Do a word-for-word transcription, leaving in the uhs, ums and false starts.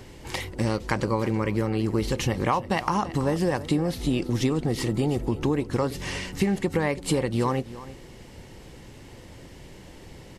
kada govorimo o regionu jugoistočne Evrope, a povezuje aktivnosti u životnoj sredini i kulturi kroz filmske projekcije, radionice,